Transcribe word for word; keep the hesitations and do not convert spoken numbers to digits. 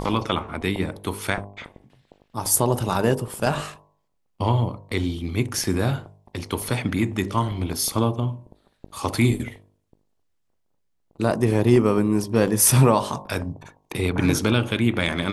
السلطة العادية تفاح. على السلطة العادية تفاح؟ اه، الميكس ده التفاح بيدي طعم للسلطة خطير. لا، دي غريبة بالنسبة لي الصراحة. قد هي بالنسبة لك غريبة يعني.